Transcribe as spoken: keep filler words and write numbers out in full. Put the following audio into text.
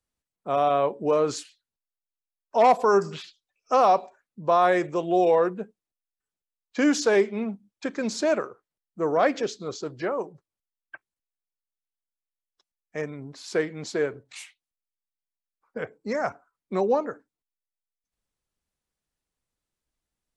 uh, was offered up by the Lord to Satan to consider the righteousness of Job. And Satan said, yeah, no wonder.